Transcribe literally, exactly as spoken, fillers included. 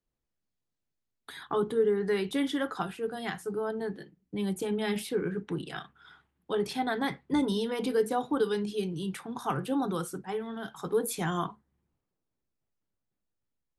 哦，对对对，真实的考试跟雅思哥那的那个见面确实是不一样。我的天呐，那那你因为这个交互的问题，你重考了这么多次，白用了好多钱啊！